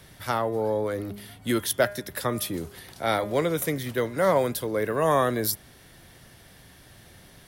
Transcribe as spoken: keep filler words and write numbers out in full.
Powell, and you expect it to come to you. Uh, one of the things you don't know until later on is